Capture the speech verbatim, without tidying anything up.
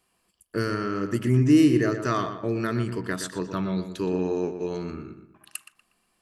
Uh, dei Green Day in realtà ho un amico che ascolta molto um,